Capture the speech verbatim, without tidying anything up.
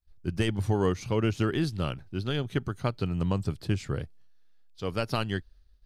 the day before Rosh Chodesh, there is none. There's no Yom Kippur Katan in the month of Tishrei. So if that's on your